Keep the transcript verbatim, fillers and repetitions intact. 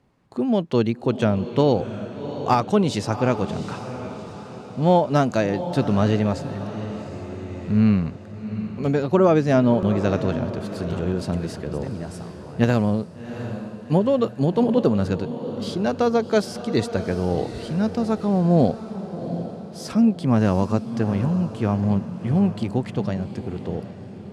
雲と莉子ちゃんと、あ、小西桜子ちゃんかもうなんかちょっと混じりますね。うん、これは別にあの乃木坂とかじゃなくて普通に女優さんですけど、いやだからももともともとでもないですけど、日向坂好きでしたけど、日向坂ももうさんきまでは分かってもよんきはもうよんきごきとかになってくると